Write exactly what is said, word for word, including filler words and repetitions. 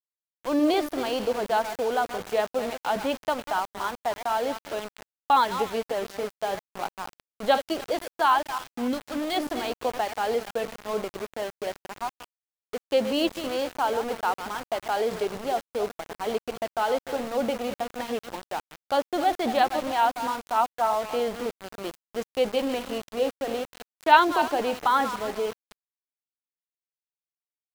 उन्नीस मई दो हज़ार सोलह को जयपुर में अधिकतम तापमान पैंतालीस पॉइंट पाँच डिग्री सेल्सियस दर्ज हुआ था, जबकि इस साल उन्नीस मई को पैंतालीस पॉइंट नौ डिग्री सेल्सियस रहा। इसके बीच में सालों में तापमान पैंतालीस डिग्री और से ऊपर रहा, लेकिन पैंतालीस पॉइंट नौ डिग्री तक नहीं पहुंचा। कल सुबह से जयपुर में आसमान साफ रहा और तेज धूप निकली, जिसके दिन में हीट वेव चली। शाम को करीब पाँच बजे